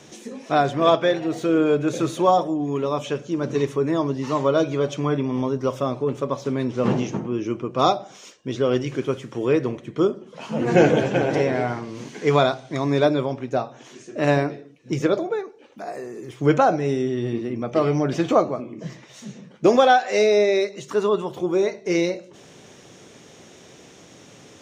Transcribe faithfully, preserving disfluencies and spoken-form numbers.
Ah, je me rappelle de ce, de ce soir où le Rav Cherki m'a téléphoné en me disant voilà, Givat Shmuel, ils m'ont demandé de leur faire un cours une fois par semaine. Je leur ai dit je peux, je peux pas, mais je leur ai dit que toi tu pourrais, donc tu peux. et, euh, et voilà, et on est là neuf ans plus tard. Euh, il s'est pas trompé. Bah, je pouvais pas, mais il m'a pas vraiment laissé le choix, quoi. Donc voilà, et je suis très heureux de vous retrouver et